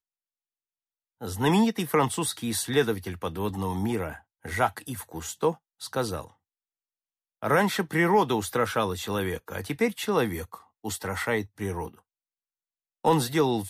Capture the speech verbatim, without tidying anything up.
Знаменитый французский исследователь подводного мира Жак-Ив Кусто сказал: «Раньше природа устрашала человека, а теперь человек устрашает природу». Он сделал